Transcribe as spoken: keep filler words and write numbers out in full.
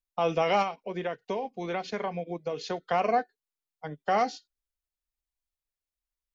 El degà o director podrà ser remogut del seu càrrec en cas